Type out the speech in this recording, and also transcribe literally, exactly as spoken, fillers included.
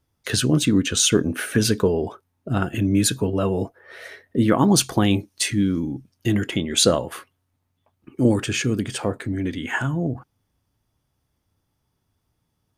'Cause once you reach a certain physical, uh, and musical level, you're almost playing to entertain yourself or to show the guitar community how